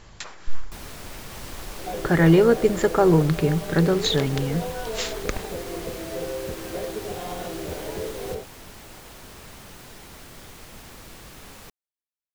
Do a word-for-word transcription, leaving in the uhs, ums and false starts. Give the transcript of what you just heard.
Королева бензоколонки. Продолжение.